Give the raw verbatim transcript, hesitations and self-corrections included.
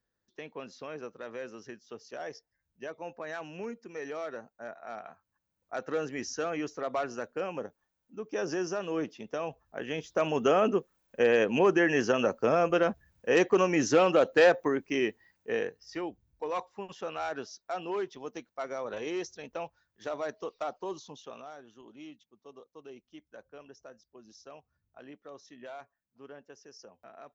tem condições, através das redes sociais, de acompanhar muito melhor a, a, a transmissão e os trabalhos da Câmara do que às vezes à noite. Então, a gente está mudando, é, modernizando a Câmara, é, economizando até, porque é, se eu coloco funcionários à noite, eu vou ter que pagar hora extra, então já vai estar to, todos os funcionários, jurídico, todo, toda a equipe da Câmara está à disposição ali para auxiliar durante a sessão. A, a